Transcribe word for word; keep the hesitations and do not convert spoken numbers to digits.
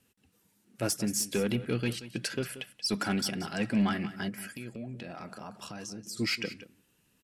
Was den Sturdy-Bericht betrifft, so kann ich einer allgemeinen Einfrierung der Agrarpreise zustimmen.